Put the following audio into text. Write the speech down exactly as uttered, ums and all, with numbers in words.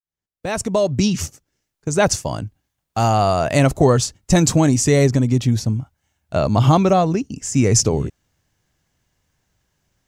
basketball beef, because that's fun. Uh, and, of course, ten twenty, C A is going to get you some uh, Muhammad Ali C A stories.